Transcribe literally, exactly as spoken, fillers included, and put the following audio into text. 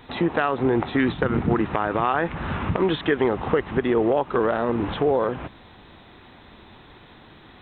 two thousand two seven forty-five i. I'm just giving a quick video walk around tour